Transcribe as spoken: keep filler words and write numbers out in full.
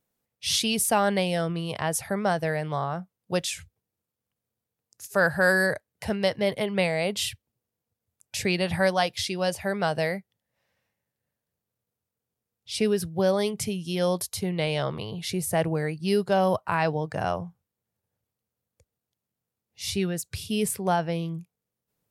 she saw Naomi as her mother-in-law, which for her commitment in marriage, treated her like she was her mother. She was willing to yield to Naomi. She said, where you go, I will go. She was peace-loving